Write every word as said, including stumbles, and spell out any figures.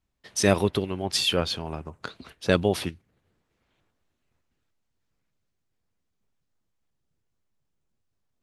C'est un retournement de situation là, donc c'est un bon film.